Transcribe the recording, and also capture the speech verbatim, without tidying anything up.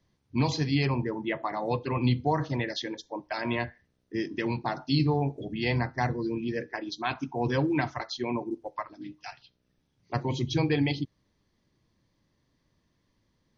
no se dieron de un día para otro, ni por generación espontánea eh, de un partido o bien a cargo de un líder carismático o de una fracción o grupo parlamentario. La construcción del México